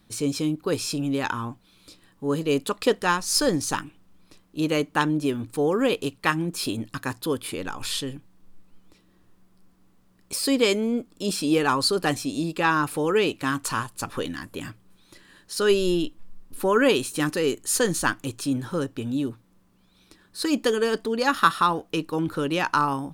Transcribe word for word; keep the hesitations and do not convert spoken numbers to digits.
先生过身了后，有迄个作曲家顺赏，伊来担任佛瑞的钢琴啊甲作曲的老师。虽然伊是伊的老师，但是伊甲佛瑞敢差十岁那点，所以佛瑞是诚做顺赏的真好的朋友。所以到了除了学校的功课了后，